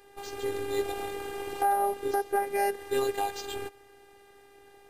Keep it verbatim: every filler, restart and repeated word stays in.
Oxygen nearby. Oh, is that back at? Feel like oxygen.